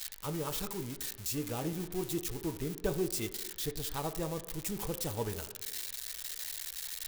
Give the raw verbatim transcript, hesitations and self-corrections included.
আমি আশা করি যে গাড়ির উপর যে ছোট ডেন্টটা হয়েছে সেটা সারাতে আমার প্রচুর খরচা হবে না।